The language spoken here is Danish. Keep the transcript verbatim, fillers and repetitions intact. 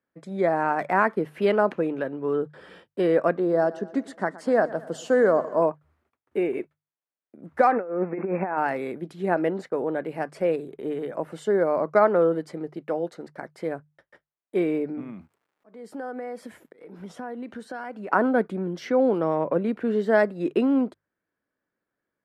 De er ærkefjender på en eller anden måde. Øh, og det er Turdyks karakter, der forsøger at øh, gøre noget ved, det her, øh, ved de her mennesker under det her tag, øh, og forsøger at gøre noget ved Timothy Daltons karakter. Øh, mm. Og det er sådan noget med, så, så lige pludselig er de andre dimensioner, og lige pludselig så er de ingen